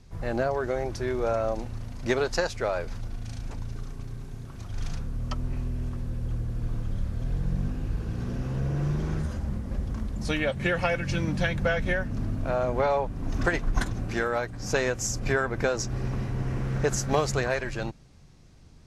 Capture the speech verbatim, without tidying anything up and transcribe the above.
And now we're going to um, give it a test drive. So you got pure hydrogen in the tank back here? Uh, well, pretty pure. I say it's pure because it's mostly hydrogen.